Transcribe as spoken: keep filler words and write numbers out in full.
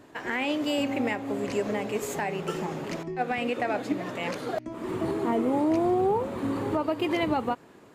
आएंगे फिर मैं आपको वीडियो बना के सारी दिखाऊंगी। कब आएंगे तब आपसे मिलते हैं। हेलो बाबा, किधर है बाबा?